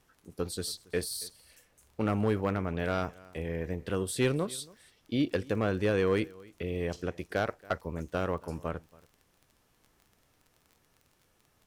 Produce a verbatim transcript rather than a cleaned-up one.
Entonces es una muy buena manera eh, de introducirnos, y el tema del día de hoy eh, a platicar, a comentar o a compartir